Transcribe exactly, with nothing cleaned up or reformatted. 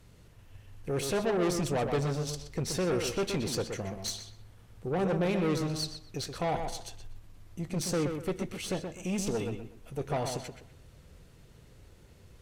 There are several reasons why businesses consider switching to S I P trunks, but one of the main reasons is cost. You can save fifty percent easily of the cost of